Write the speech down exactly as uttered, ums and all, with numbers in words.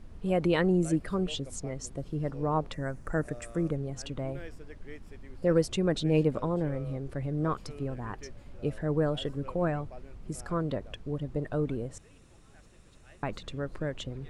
He had the uneasy consciousness that he had robbed her of perfect freedom yesterday. There was too much native honor in him for him not to feel that, if her will should recoil, his conduct would have been odious. Right to reproach him.